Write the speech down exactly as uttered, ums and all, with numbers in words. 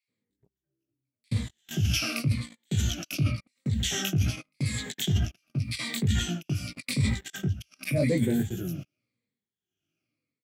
Yeah, big benefit of